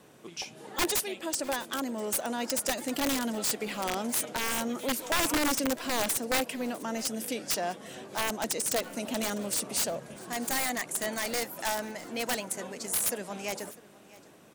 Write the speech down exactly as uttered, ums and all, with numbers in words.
I'm just really passionate about animals, and I just don't think any animals should be harmed. Um, we've always managed in the past, so why can we not manage in the future? Um, I just don't think any animals should be shot. I'm Diane Acton. I live um, near Wellington, which is sort of on the edge of